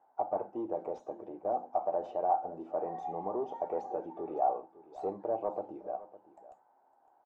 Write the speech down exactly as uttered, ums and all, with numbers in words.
A partir d'aquesta crida apareixerà en diferents números aquesta editorial, sempre repetida.